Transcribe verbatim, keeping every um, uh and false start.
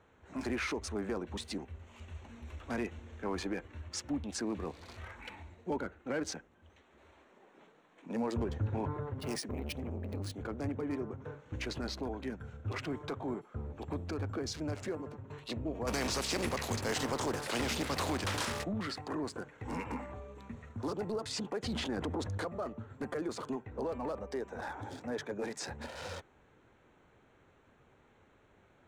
Грешок свой вялый пустил. Смотри, кого себе спутницей выбрал. О, как, нравится? Не может быть. О, если бы лично не убедился, никогда не поверил бы. Честное слово, Ген, ну что это такое? Ну куда такая свиноферма-то? Ей-богу, она ему совсем не подходит. Конечно, не подходит. Конечно, не подходит. Ужас просто. Ладно, была бы симпатичная, а то просто кабан на колесах. Ну, ладно, ладно, ты это, знаешь, как говорится...